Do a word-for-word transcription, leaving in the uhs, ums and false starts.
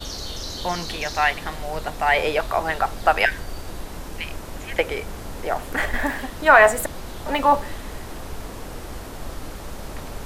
onkin jotain ihan muuta tai ei ole kauhean kattavia. Niin siitäkin, joo. Joo, ja siis niinku